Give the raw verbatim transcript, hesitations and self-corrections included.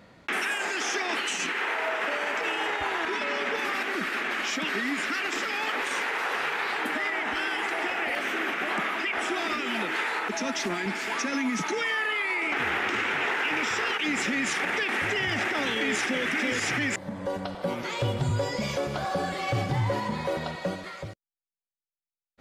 And the shots! Shotty's had a shot! He has got it! Hits one! The touchline telling his query! And the shot is his fiftieth goal! Is for this his...